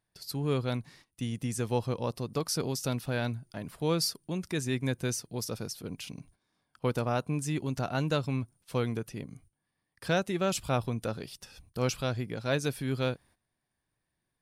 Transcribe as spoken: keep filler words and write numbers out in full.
Zuhörern, die diese Woche orthodoxe Ostern feiern, ein frohes und gesegnetes Osterfest wünschen. Heute erwarten Sie unter anderem folgende Themen: kreativer Sprachunterricht, deutschsprachige Reiseführer,